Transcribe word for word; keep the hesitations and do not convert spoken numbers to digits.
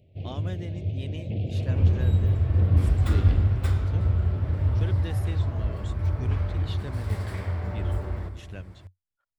A M D'nin yeni işlemcilerde şöyle bir desteği sunmaya başlamış. Görüntü işlemeleri bir işlemci.